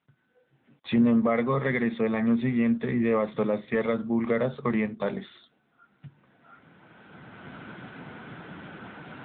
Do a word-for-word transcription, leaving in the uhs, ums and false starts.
Sin embargo, regresó el año siguiente y devastó las tierras búlgaras orientales.